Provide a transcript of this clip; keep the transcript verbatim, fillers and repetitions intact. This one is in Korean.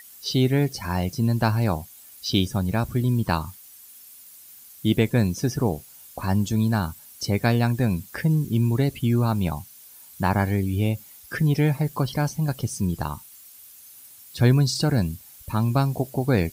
시를 잘 짓는다 하여 시선이라 불립니다. 이백은 스스로 관중이나 제갈량 등 큰 인물에 비유하며 나라를 위해 큰 일을 할 것이라 생각했습니다. 젊은 시절은 방방곡곡을